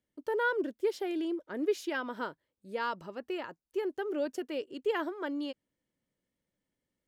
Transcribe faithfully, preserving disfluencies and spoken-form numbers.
नूतनां नृत्यशैलीम् अन्विष्यामः, या भवते अत्यन्तं रोचते इति अहं मन्ये।